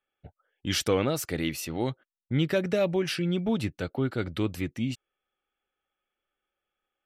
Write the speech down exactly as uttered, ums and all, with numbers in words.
И что она, скорее всего, никогда больше не будет такой, как до две тысячи